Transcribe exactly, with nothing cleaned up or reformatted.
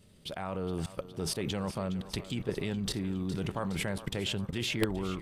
out of the State General Fund to keep it into the Department of Transportation. This year, we're